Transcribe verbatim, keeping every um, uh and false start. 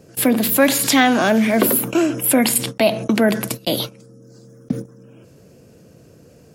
for the first time on her f- first ba- birthday.